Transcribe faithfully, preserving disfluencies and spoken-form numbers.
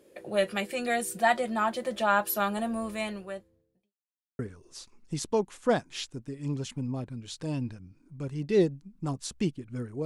with my fingers. That did not do the job, so I'm going to move in with... He spoke French that the Englishman might understand him, but he did not speak it very well.